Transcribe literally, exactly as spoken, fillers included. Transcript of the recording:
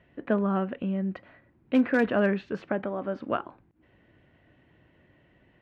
the love and encourage others to spread the love as well.